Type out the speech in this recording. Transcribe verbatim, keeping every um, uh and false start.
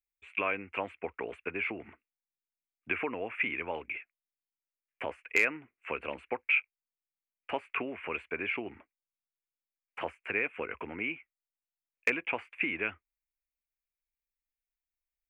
Line transport og spedisjon. Du får nå fire valg. Tast én for transport. Tast to for spedisjon. Tast tre for økonomi. Eller tast fire.